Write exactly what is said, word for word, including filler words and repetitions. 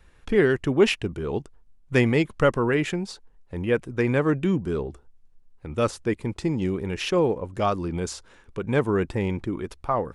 appear to wish to build, they make preparations, and yet they never do build, and thus they continue in a show of godliness, but never attain to its power.